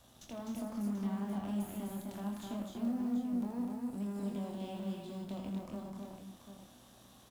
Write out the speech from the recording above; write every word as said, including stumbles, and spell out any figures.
Stanza communala esser traccia un buc vegnida relia giuda en cor.